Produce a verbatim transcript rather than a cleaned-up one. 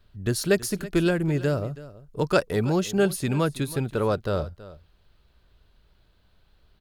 dyslexic పిల్లాడి మీద ఒక ఎమోషనల్ సినిమా చూసిన తర్వాత...